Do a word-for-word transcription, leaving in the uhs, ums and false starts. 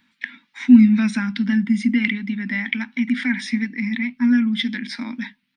Fu invasato dal desiderio di vederla e di farsi vedere alla luce del sole.